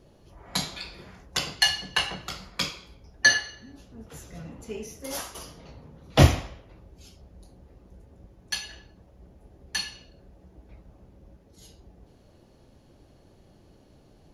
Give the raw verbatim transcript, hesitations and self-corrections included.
It's going to taste it.